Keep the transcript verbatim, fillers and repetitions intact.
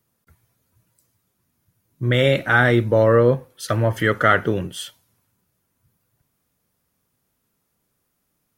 May I borrow some of your cartoons?